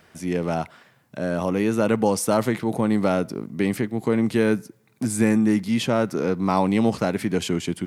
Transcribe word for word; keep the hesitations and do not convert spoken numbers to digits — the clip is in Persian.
زیه و حالا یه ذره بازتر فکر بکنیم و به این فکر میکنیم که زندگی شاید معانی مختلفی داشته باشه تو